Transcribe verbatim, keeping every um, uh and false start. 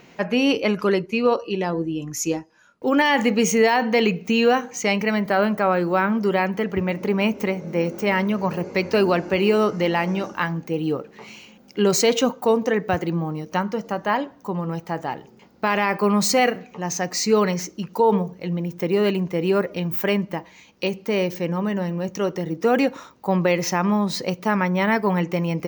A ti, el colectivo y la audiencia. Una tipicidad delictiva se ha incrementado en Cabaiguán durante el primer trimestre de este año con respecto a igual periodo del año anterior. Los hechos contra el patrimonio, tanto estatal como no estatal. Para conocer las acciones y cómo el Ministerio del Interior enfrenta este fenómeno en nuestro territorio, conversamos esta mañana con el teniente